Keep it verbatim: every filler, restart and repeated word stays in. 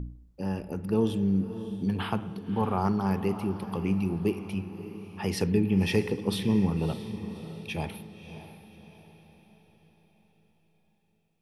آآ أتجوّز م من حد برّه عن عاداتي وتقاليدي وبيئتي هيسبب لي مشاكل أصلًا والّا لأ؟ مش عارف.